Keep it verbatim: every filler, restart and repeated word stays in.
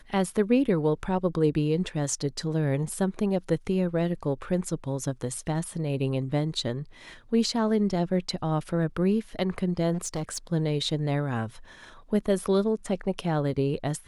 as the reader will probably be interested to learn something of the theoretical principles of this fascinating invention, we shall endeavor to offer a brief and condensed explanation thereof, with as little technicality as